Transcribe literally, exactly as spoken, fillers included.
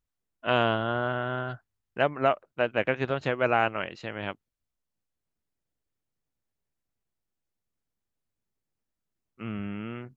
อ่าแล้วแล้วแต่แต่ก็คือต้องใช้เวลาหน่อยใช่ไหมครับอืม